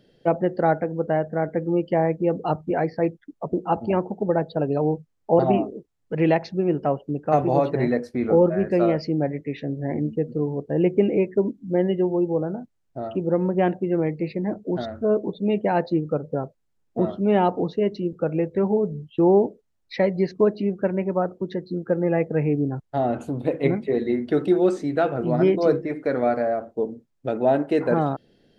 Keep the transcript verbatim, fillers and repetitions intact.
आपने त्राटक बताया, त्राटक में क्या है कि अब आपकी आई साइट, आपकी आंखों को बड़ा अच्छा लगेगा वो, और भी हाँ रिलैक्स भी मिलता है उसमें, हाँ, काफी कुछ बहुत है। रिलैक्स फील और होता भी है कई ऐसा। ऐसी मेडिटेशन हैं इनके थ्रू होता है, लेकिन एक मैंने जो वही बोला ना कि हाँ ब्रह्म ज्ञान की जो मेडिटेशन है हाँ उसका, उसमें क्या अचीव करते हो आप, हाँ उसमें आप उसे अचीव कर लेते हो जो शायद जिसको अचीव करने के बाद कुछ अचीव करने लायक रहे भी ना, हाँ है ना। एक्चुअली क्योंकि वो सीधा भगवान ये को चीज, अचीव करवा रहा है आपको, भगवान के दर्शन हाँ